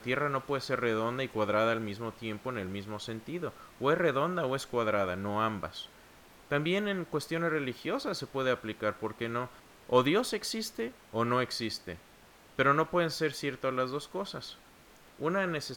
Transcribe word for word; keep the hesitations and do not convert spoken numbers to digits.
La Tierra no puede ser redonda y cuadrada al mismo tiempo en el mismo sentido. O es redonda o es cuadrada, no ambas. También en cuestiones religiosas se puede aplicar, ¿por qué no? O Dios existe o no existe, pero no pueden ser ciertas las dos cosas. Una necesita